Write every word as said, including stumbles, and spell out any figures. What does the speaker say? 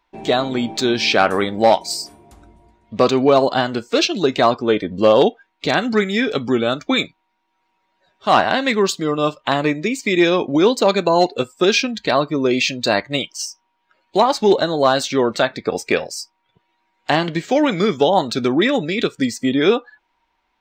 can lead to shattering loss. But a well and efficiently calculated blow can bring you a brilliant win. Hi, I'm Igor Smirnov, and in this video we'll talk about efficient calculation techniques. Plus we'll analyze your tactical skills. And before we move on to the real meat of this video,